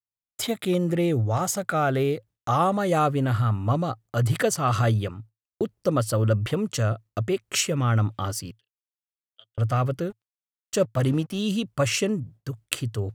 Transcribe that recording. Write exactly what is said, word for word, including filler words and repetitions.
आतिथ्यकेन्द्रे वासकाले आमयाविनः मम अधिकसाहाय्यम्, उत्तमसौलभ्यं च अपेक्ष्यमाणम् आसीत्, तत्र तावत् च परिमितीः पश्यन् दुःखितोऽपि।